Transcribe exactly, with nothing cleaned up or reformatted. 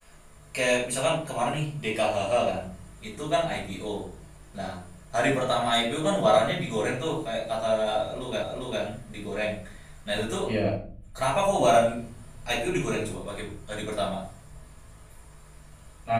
Kayak misalkan kemarin nih D K H H kan, itu kan I P O. Nah, hari pertama I P O kan warannya digoreng tuh, kayak kata lu kan, lu kan digoreng. Nah itu tuh Iya. kenapa kok waran I P O digoreng coba pakai hari pertama? Nah,